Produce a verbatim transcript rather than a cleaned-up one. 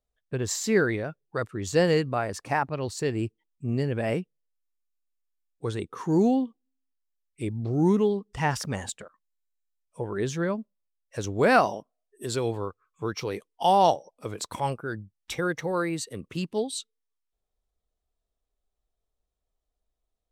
But Assyria, represented by its capital city, Nineveh, was a cruel, a brutal taskmaster over Israel, as well as over virtually all of its conquered territories and peoples.